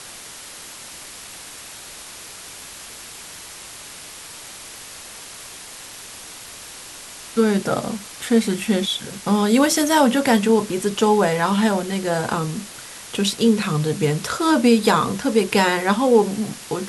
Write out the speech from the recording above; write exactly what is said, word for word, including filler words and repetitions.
对的，确实确实，嗯，因为现在我就感觉我鼻子周围，然后还有那个嗯，就是印堂这边特别痒，特别干，然后我我